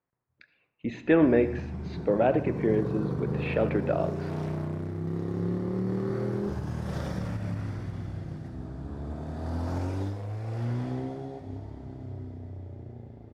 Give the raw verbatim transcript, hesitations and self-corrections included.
He still makes sporadic appearances with Shelter Dogs.